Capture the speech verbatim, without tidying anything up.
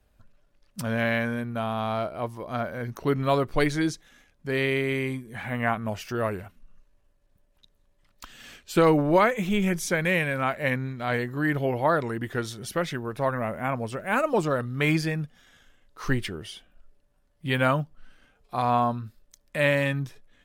and uh, of uh, including other places, they hang out in Australia. So what he had sent in, and I and I agreed wholeheartedly, because especially we're talking about animals. Animals are amazing creatures, you know, um, and